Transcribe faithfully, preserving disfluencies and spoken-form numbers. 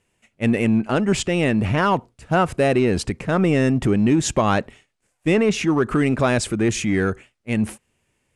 and, and understand how tough that is to come in to a new spot, finish your recruiting class for this year, and